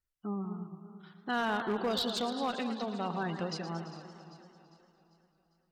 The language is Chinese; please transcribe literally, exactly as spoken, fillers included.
嗯，那如果是周末运动的话，你都喜欢